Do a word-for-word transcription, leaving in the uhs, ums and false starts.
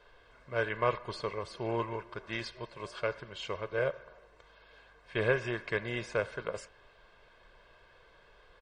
ماري مرقس الرسول والقديس بطرس خاتم الشهداء في هذه الكنيسة في الأسكندرية.